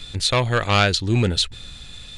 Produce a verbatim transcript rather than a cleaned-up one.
and saw her eyes luminous